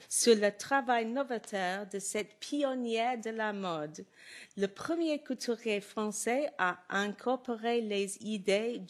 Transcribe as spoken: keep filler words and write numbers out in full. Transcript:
sur le travail novateur de cette pionnière de la mode. Le premier couturier français à incorporer les idées